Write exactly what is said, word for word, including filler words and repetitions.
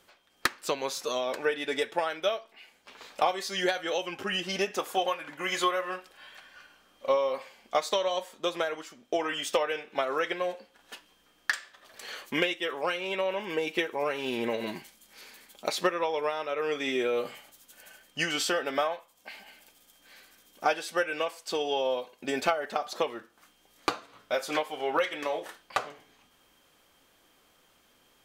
It's almost uh, ready to get primed up. Obviously, you have your oven preheated to four hundred degrees or whatever. Uh, I'll start off, doesn't matter which order you start in, my oregano. Make it rain on them, make it rain on them. I spread it all around. I don't really uh, use a certain amount. I just spread enough till uh, the entire top's covered. That's enough of oregano.